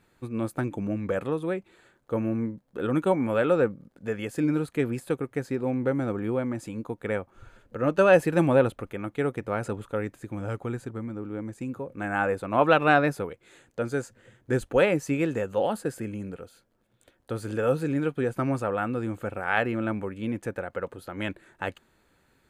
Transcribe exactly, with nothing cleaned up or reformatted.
no es tan común verlos, güey. Como un, el único modelo de, de diez cilindros que he visto creo que ha sido un B M W M cinco, creo. Pero no te voy a decir de modelos porque no quiero que te vayas a buscar ahorita así como, ¿cuál es el B M W M cinco? No, nada de eso, no voy a hablar nada de eso, güey. Entonces, después sigue el de doce cilindros. Entonces, el de doce cilindros, pues ya estamos hablando de un Ferrari, un Lamborghini, etcétera. Pero pues también, aquí